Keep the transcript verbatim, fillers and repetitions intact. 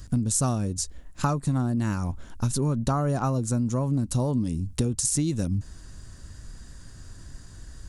And besides, how can I now, after what Darya Alexandrovna told me, go to see them?